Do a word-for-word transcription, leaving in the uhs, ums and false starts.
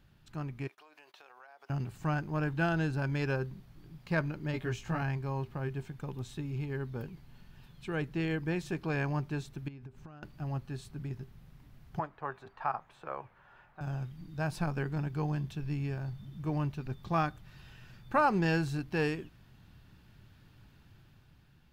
It's going to get glued into the rabbet on the front. What I've done is I made a cabinet maker's triangle. It's probably difficult to see here, but it's right there. Basically, I want this to be the front. I want this to be the point towards the top. So uh, that's how they're going to go into the uh, go into the clock. Problem is that they